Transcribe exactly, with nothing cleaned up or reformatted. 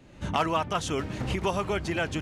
আৰু আতাসুৰ শিৱসাগৰ জিলাৰ